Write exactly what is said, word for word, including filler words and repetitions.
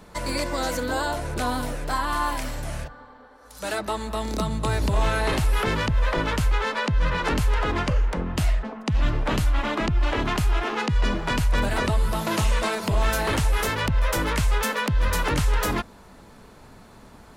It was a lullaby, but a bum bum bum boy boy. But a bum bum bum boy boy.